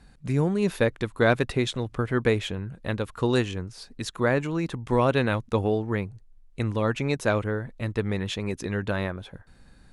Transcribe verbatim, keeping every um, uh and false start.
The only effect of gravitational perturbation and of collisions is gradually to broaden out the whole ring, enlarging its outer and diminishing its inner diameter.